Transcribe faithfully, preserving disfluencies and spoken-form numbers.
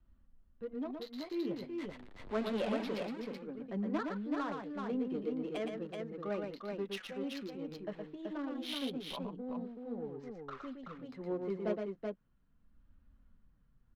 But not too late. When he entered the room, enough light lingered in the embers of the grate to betray to him a feline shape on all fours, creeping towards his bed.